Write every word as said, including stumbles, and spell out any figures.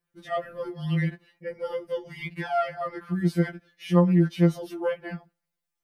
The job you really wanted, and the, the lead guy on the crew said, show me your chisels right now.